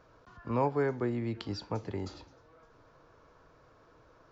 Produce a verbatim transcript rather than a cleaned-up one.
новые боевики смотреть